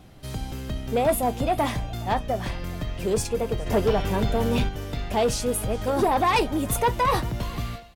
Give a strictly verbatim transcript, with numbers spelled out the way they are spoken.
レーザー切れた。あったわ。旧式だけど鍵は簡単ね。回収成功。やばい、見つかった。